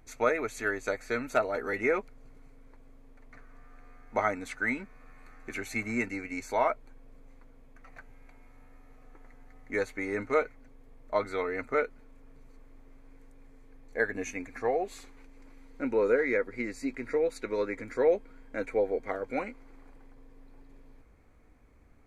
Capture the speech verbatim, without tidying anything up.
display with Sirius X M satellite radio. Behind the screen is your C D and D V D slot. U S B input, auxiliary input, air conditioning controls, and below there you have your heated seat control, stability control, and a twelve volt power point.